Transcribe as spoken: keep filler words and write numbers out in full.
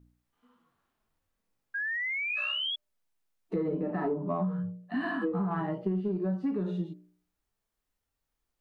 给你一个大拥抱，哎，这是一个这个是。